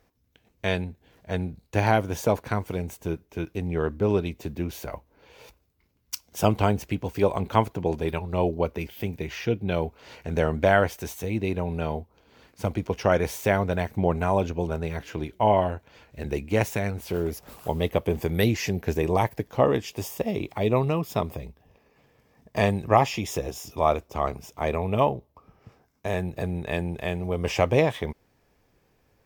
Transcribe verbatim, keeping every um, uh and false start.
and and to have the self-confidence to, to in your ability to do so. Sometimes people feel uncomfortable. They don't know what they think they should know, and they're embarrassed to say they don't know. Some people try to sound and act more knowledgeable than they actually are, and they guess answers or make up information because they lack the courage to say, I don't know something. And Rashi says a lot of times, I don't know. And and and, and we're meshabeach him.